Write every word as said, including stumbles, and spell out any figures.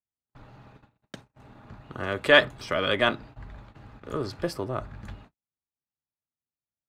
Okay, let's try that again. Oh, there's a pistol there.